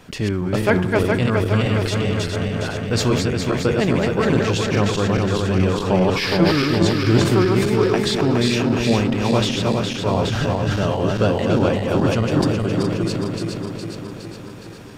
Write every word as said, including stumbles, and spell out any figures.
to effectively interact and exchange things. That's what this was. But anyway, we're going to just jump right into this video called Shushu exclamation point question question. No, but anyway, we're jumping into it.